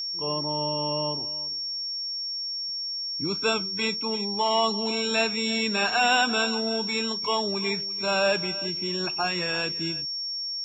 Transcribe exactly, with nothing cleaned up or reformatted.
قرار. يثبت الله الذين آمنوا بالقول الثابت في الحياة